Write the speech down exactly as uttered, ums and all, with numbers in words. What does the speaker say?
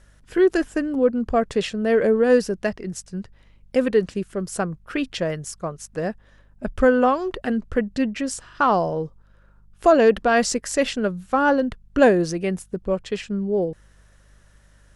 Through the thin wooden partition there arose at that instant, evidently from some creature ensconced there, a prolonged and prodigious howl, followed by a succession of violent blows against the partition wall.